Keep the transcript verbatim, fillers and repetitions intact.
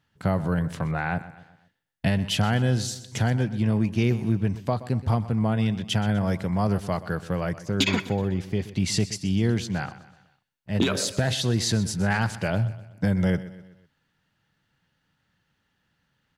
recovering from that. And China's kind of, you know, we gave, we've been fucking pumping money into China like a motherfucker for like thirty, forty, fifty, sixty years now. And yep. especially since NAFTA and the